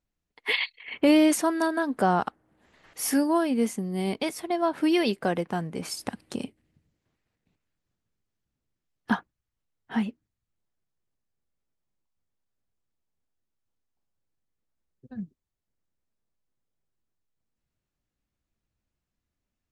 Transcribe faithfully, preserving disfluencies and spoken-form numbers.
えー、そんななんか、すごいですね。え、それは冬行かれたんでしたっけ？あ、はい。うん。